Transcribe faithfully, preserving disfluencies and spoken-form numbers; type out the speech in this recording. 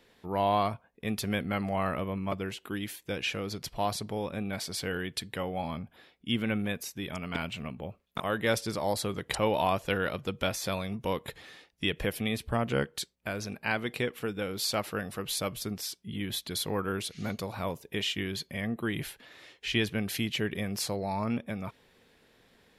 raw, intimate memoir of a mother's grief that shows it's possible and necessary to go on, even amidst the unimaginable. Our guest is also the co-author of the best-selling book, The Epiphanies Project. As an advocate for those suffering from substance use disorders, mental health issues, and grief, she has been featured in Salon and the